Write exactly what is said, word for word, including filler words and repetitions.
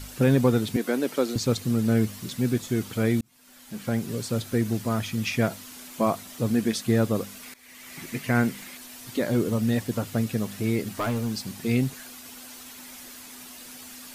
For anybody that's maybe in the prison system now, it's maybe too proud and think, what's this Bible bashing shit, but they're maybe scared that they can't get out of their method of thinking of hate and violence and pain.